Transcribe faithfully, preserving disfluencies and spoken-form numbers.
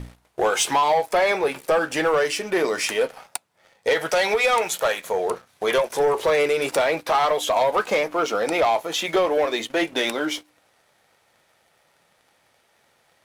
We're a small family, third generation dealership. Everything we own's paid for. We don't floor plan anything. Titles to all of our campers are in the office. You go to one of these big dealers,